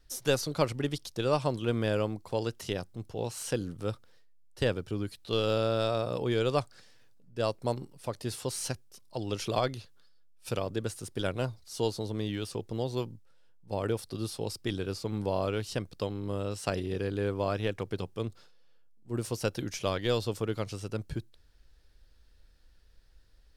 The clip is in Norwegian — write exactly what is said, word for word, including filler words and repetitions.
Det som kanskje blir viktigere da, handler mer om kvaliteten på selve T V-produktet å gjøre da. Det at man faktisk får sett alle slag fra de beste spillerne. Så, sånn som i U S Open nå, så var det ofte du så spillere som var og kjempet om uh, seier, eller var helt oppe i toppen, hvor du får sett utslaget, og så får du kanskje sett en putt.